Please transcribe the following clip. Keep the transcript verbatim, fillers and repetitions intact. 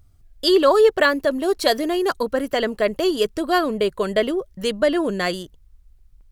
ఈ లోయ ప్రాంతంలో చదునైన ఉపరితలం కంటే ఎత్తుగా ఉండే కొండలు, దిబ్బలు ఉన్నాయి.